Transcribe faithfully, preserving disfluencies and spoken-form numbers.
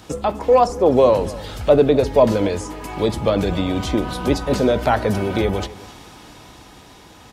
across the world. But the biggest problem is, which bundle do you choose? Which internet package will be able to